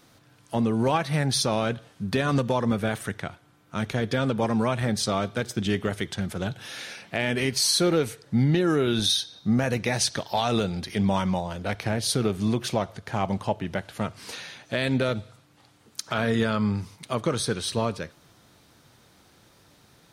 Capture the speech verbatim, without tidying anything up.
On the right-hand side, down the bottom of Africa. Okay, down the bottom, right-hand side, that's the geographic term for that. And it sort of mirrors Madagascar Island in my mind, okay? It sort of looks like the carbon copy back to front. And uh, I, um, I've got a set of slides, actually.